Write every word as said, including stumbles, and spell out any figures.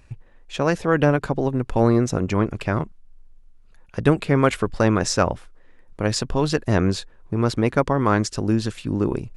Shall I throw down a couple of Napoleons on joint account? I don't care much for play myself, but I suppose at Ems we must make up our minds to lose a few louis.